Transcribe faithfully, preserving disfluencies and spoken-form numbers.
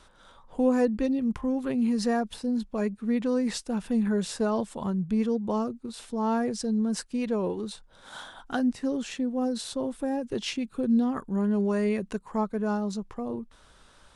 who had been improving his absence by greedily stuffing herself on beetle bugs, flies, and mosquitoes, until she was so fat that she could not run away at the crocodile's approach.